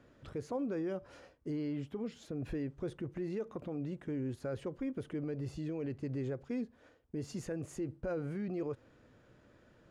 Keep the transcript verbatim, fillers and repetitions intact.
récente d'ailleurs, et justement ça me fait presque plaisir quand on me dit que ça a surpris, parce que ma décision elle était déjà prise, mais si ça ne s'est pas vu ni re...